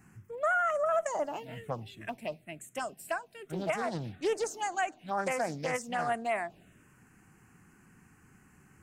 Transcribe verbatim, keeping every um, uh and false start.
No, I love it. I, I promise you. Okay, thanks. Don't, don't do I'm that. You just went like, no, I'm there's, saying, there's no one there.